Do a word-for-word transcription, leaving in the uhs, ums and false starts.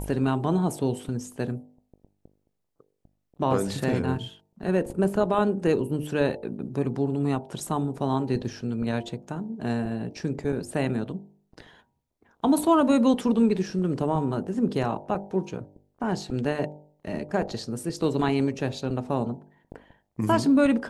isterim, yani bana has olsun isterim bazı Bence de ya. şeyler. Evet, mesela ben de uzun süre böyle burnumu yaptırsam mı falan diye düşündüm gerçekten. Eee, çünkü sevmiyordum. Ama sonra böyle bir oturdum, bir düşündüm, tamam mı? Dedim ki ya bak Burcu, ben şimdi e, kaç yaşındasın? İşte o zaman yirmi üç yaşlarında falanım. Hı Sen hı. şimdi böyle bir